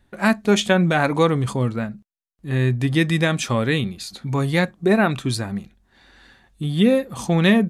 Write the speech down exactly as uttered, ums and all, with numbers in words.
عد داشتن برگا رو میخوردن. دیگه دیدم چاره ای نیست، باید برم تو زمین. یه خونه